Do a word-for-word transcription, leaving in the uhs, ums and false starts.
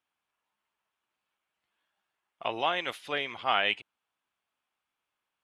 A line of flame high